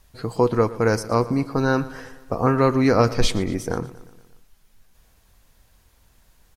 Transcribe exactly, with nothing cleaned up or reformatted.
که خود را پر از آب می کنم و آن را روی آتش می ریزم.